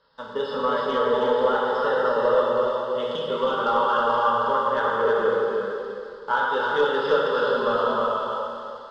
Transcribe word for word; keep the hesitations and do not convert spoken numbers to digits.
This one right here, we'll hold flat and center on low, and keep it running all night long, working out really good. I just feel this up with some love.